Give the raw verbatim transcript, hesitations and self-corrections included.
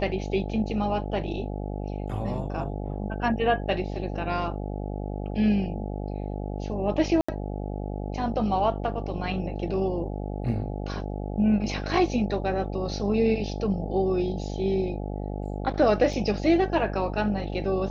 たりして一日回ったり、なんかこんな感じだったりするから、うん、そう私はちゃんと回ったことないんだけど、うんたうん、社会人とかだとそういう人も多いし、あとは私女性だからかわかんないけど、